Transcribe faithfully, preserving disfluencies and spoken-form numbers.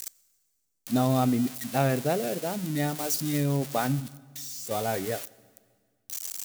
No, a mí, la verdad, la verdad, a mí me da más miedo Van toda la vida.